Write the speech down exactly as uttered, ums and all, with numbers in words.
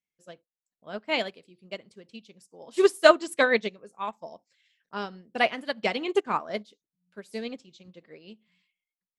was like, well, okay, like if you can get into a teaching school. She was so discouraging. It was awful. Um, but I ended up getting into college, pursuing a teaching degree.